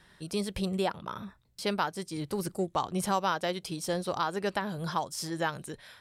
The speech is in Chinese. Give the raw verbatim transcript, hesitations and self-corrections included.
一定是拼量嘛，先把自己的肚子顾饱，你才有办法再去提升说啊这个蛋很好吃这样子。